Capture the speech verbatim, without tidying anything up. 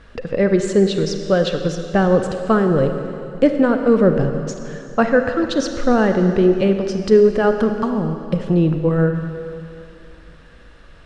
of every sensuous pleasure was balanced finely, if not overbalanced, by her conscious pride in being able to do without them all, if need were.